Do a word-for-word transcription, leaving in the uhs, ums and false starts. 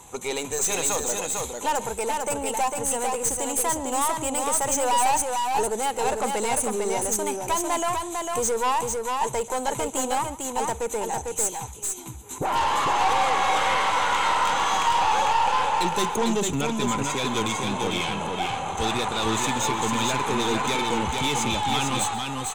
Porque la intención, porque es, la intención otra. es otra. Claro, porque las claro, técnicas porque precisamente que se utilizan no, no tienen que ser llevadas a lo que tenga que ver con peleas individuales. Es un escándalo que llevó, que llevó al taekwondo argentino, argentino al tapete de lápiz. El taekwondo es un arte marcial de origen coreano. Podría traducirse como el arte de golpear con los pies y las manos